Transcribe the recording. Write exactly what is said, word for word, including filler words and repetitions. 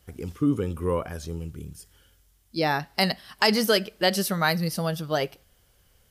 like improve and grow as human beings. Yeah. And I just like, that just reminds me so much of like